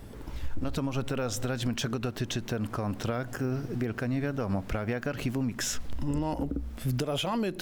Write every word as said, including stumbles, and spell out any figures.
No to może teraz zdradźmy, czego dotyczy ten kontrakt. Wielka niewiadomo, prawie jak archiwum X. No, wdrażamy